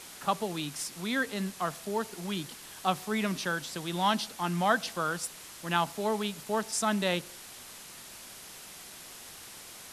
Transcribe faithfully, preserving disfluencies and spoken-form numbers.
couple weeks. We're in our fourth week of Freedom Church. So we launched on March first. We're now four week, fourth Sunday